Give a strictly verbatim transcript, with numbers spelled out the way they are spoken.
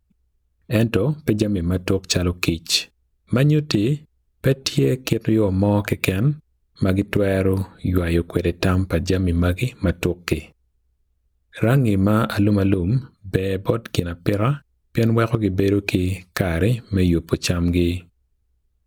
ento pe jami matut calo kic. Manyuti pe tye kit yo mo keken ma gitwero ywayo kwede tam pa jami magi matukki. Rangi ma alum alum be bot kin apita pien weko gibedo ki kare me yubo camgi.